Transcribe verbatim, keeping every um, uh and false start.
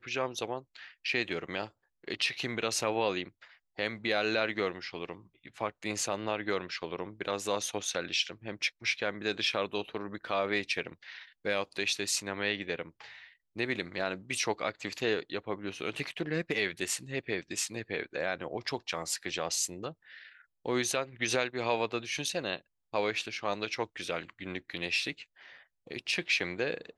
yapacağım zaman şey diyorum ya. E, çıkayım biraz hava alayım. Hem bir yerler görmüş olurum. Farklı insanlar görmüş olurum. Biraz daha sosyalleşirim. Hem çıkmışken bir de dışarıda oturur bir kahve içerim. Veyahut da işte sinemaya giderim. Ne bileyim yani birçok aktivite yapabiliyorsun. Öteki türlü hep evdesin, hep evdesin, hep evde. Yani o çok can sıkıcı aslında. O yüzden güzel bir havada düşünsene. Hava işte şu anda çok güzel, günlük güneşlik. E, çık şimdi.